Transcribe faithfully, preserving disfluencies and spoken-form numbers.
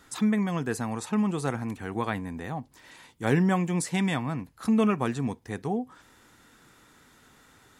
삼백 명을 대상으로 설문조사를 한 결과가 있는데요. 열 명 중 세 명은 큰돈을 벌지 못해도